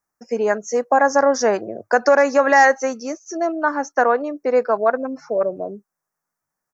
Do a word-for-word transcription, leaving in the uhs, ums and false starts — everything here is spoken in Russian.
Конференции по разоружению, которая является единственным многосторонним переговорным форумом.